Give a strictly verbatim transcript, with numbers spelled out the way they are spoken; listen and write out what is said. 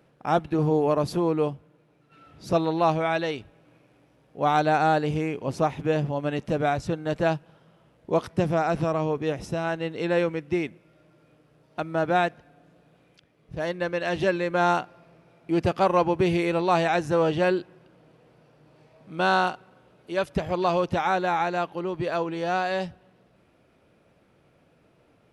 عبده ورسوله صلى الله عليه وعلى آله وصحبه ومن اتبع سنته واقتفى أثره بإحسان إلى يوم الدين. أما بعد، فإن من أجل ما يتقرب به إلى الله عز وجل ما يفتح الله تعالى على قلوب أوليائه